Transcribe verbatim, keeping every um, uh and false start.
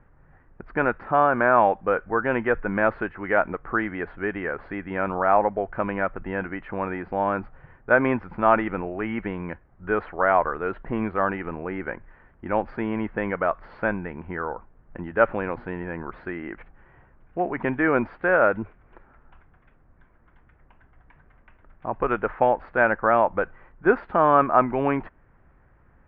It's going to time out, but we're going to get the message we got in the previous video. See the unroutable coming up at the end of each one of these lines? That means it's not even leaving this router. Those pings aren't even leaving. You don't see anything about sending here, and you definitely don't see anything received. What we can do instead, I'll put a default static route, but this time I'm going to